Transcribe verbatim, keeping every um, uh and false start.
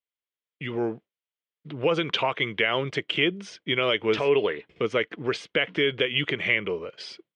you were wasn't talking down to kids, you know, like was totally was like respected that you can handle this.